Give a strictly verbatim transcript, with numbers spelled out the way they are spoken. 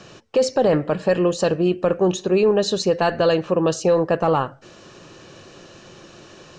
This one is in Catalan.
Què esperem per fer-lo servir per construir una societat de la informació en català?